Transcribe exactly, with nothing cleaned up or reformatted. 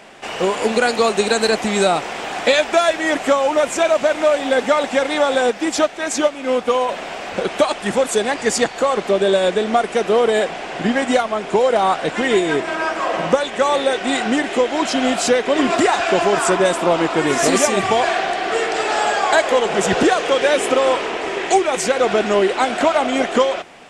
Un gran gol di grande reattività. E dai Mirko, uno a zero per noi, il gol che arriva al diciottesimo minuto. Totti forse neanche si è accorto del, del marcatore, rivediamo ancora, e qui bel gol di Mirko Vucinic con il piatto forse destro la mette dentro, sì, vediamo sì. un po', eccolo qui, sì, piatto destro, uno a zero per noi, ancora Mirko.